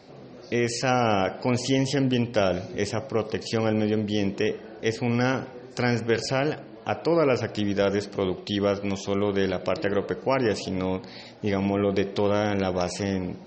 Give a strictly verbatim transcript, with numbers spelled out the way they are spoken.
Esa conciencia ambiental, esa protección al medio ambiente es una transversal a todas las actividades productivas, no solo de la parte agropecuaria, sino, digámoslo, de toda la base